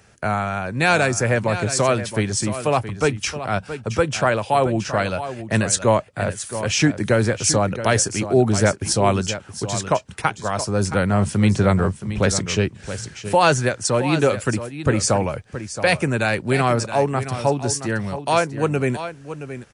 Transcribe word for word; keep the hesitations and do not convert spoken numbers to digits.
Uh, nowadays they have like a silage feeder, so you fill up a big, tra- uh, a big trailer, high wall trailer, and it's got a, a chute that goes out the side and it basically augers out the silage, which is cut, cut grass, for those that don't know, fermented under a plastic sheet. Fires it out the side. You can do it pretty, pretty solo. Back in the day, when I was old enough to hold the steering wheel, I wouldn't have been